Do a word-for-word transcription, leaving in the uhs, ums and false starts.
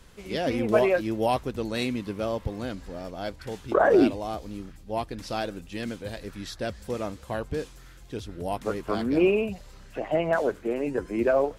yeah, you walk, else... you walk with the lame, you develop a limp. Well, I've told people right. that a lot. When you walk inside of a gym, if, it, if you step foot on carpet, just walk but right back out. For me, to hang out with Danny DeVito